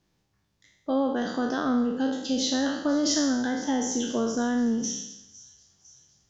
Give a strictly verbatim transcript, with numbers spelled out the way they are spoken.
بابا بخدا آمریکا تو کشور خودش هم انقدر تاثیرگذار نیست.